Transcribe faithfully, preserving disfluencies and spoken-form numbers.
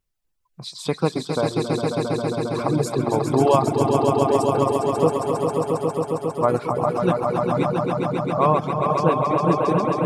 شكلك انت متحمس للموضوع بعد الحلقة. اه